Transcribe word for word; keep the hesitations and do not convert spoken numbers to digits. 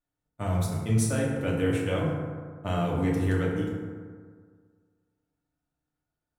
um, some insight about their show. Uh, we get to hear about the